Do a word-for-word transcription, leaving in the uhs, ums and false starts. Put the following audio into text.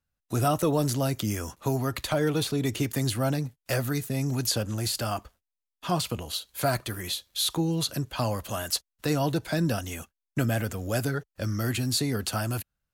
Without the ones like you, who work tirelessly to keep things running, everything would suddenly stop. Hospitals, factories, schools, and power plants, they all depend on you. No matter the weather, emergency, or time of